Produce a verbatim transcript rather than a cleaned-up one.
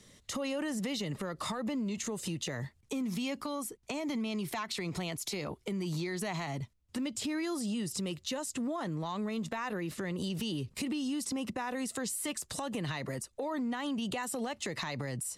Toyota's vision for a carbon-neutral future, in vehicles and in manufacturing plants, too, in the years ahead. The materials used to make just one long-range battery for an E V could be used to make batteries for six plug-in hybrids or ninety gas-electric hybrids.